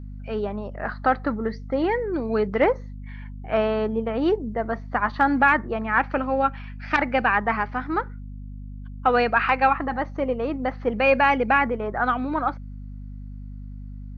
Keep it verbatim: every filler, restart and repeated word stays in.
يعني اخترت بلوستين ودرس آه للعيد ده، بس عشان بعد يعني عارفة اللي هو خارجة بعدها، فاهمة؟ هو يبقى حاجة واحدة بس للعيد، بس الباقي بقى اللي بعد العيد. انا عموما اصلا